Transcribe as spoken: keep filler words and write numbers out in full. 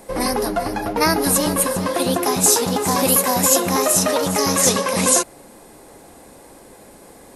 何度も何度も人生を繰り返し繰り返し繰り返し繰り返し繰り返し